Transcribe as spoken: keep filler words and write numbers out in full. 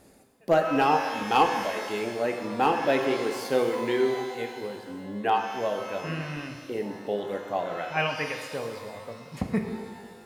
but not mountain biking. Like, mountain biking was so new, it was not welcome mm. in Boulder, Colorado. I don't think it still is welcome.